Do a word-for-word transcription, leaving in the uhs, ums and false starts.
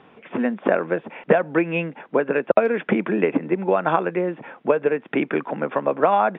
excellent service. They're bringing, whether it's Irish people, letting them go on holidays, whether it's people coming from abroad,